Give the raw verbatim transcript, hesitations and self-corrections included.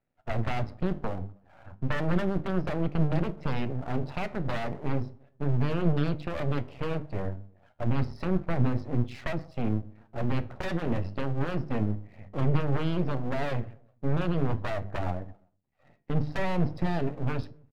uh, God's people. But one of the things that we can meditate on top of that is the very nature of their character, of their sinfulness and trusting, of their cleverness, their wisdom, and their ways of life living without God. In Psalms ten, verse